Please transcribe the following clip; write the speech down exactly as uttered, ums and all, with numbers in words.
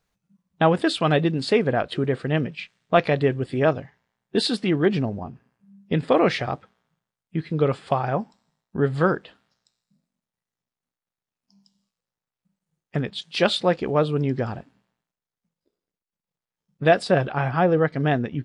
Now with this one I didn't save it out to a different image, like I did with the other. This is the original one. In Photoshop, you can go to File, Revert. And it's just like it was when you got it. That said, I highly recommend that you